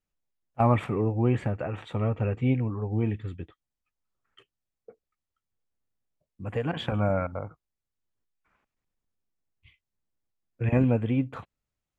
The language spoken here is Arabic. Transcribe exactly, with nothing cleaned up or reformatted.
عمل في الأوروغواي سنة ألف وتسعمية وتلاتين، والأوروغواي اللي كسبته. ما تقلقش أنا. ريال مدريد